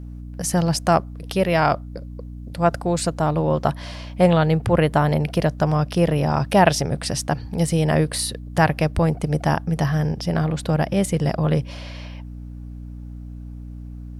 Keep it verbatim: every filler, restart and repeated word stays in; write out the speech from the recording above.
sellaista kirjaa tuhatkuusisataaluvulta, Englannin puritaanin kirjoittamaa kirjaa kärsimyksestä. Ja siinä yksi tärkeä pointti, mitä, mitä hän siinä halusi tuoda esille, oli